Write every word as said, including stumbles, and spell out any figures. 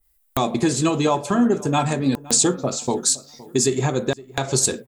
Because, you know, the alternative to not having a surplus, folks, is that you have a deficit.